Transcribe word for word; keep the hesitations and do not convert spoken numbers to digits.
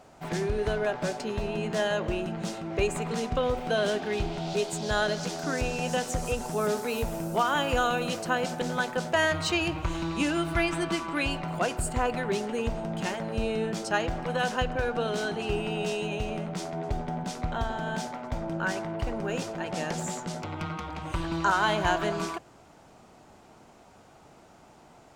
Through the repartee that we basically both agree, it's not a decree, that's an inquiry. Why are you typing like a banshee? You've raised the degree quite staggeringly. Can you type without hyperbole? Uh, I can wait, I guess. I haven't